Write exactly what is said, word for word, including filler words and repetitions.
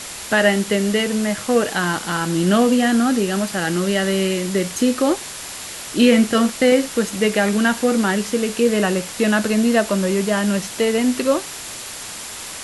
para entender mejor a, a mi novia, ¿no? Digamos, a la novia de, del chico, y entonces, pues de que de alguna forma a él se le quede la lección aprendida cuando yo ya no esté dentro,